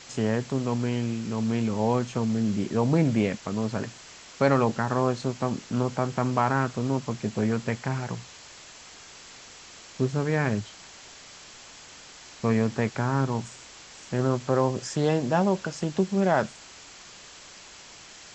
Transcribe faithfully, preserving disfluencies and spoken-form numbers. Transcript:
Cierto, un dos mil, dos mil ocho, dos mil diez, dos mil diez para no salir. Pero los carros esos tan- no están tan baratos, ¿no? Porque Toyota es caro. ¿Tú sabías eso? Toyota es caro. Pero, pero si en dado que si tú fueras